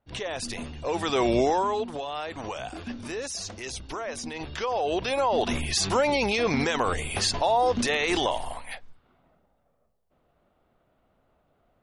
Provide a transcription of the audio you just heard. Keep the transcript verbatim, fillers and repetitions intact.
Casting over the World Wide Web. This is Bresnan Golden Oldies, bringing you memories all day long.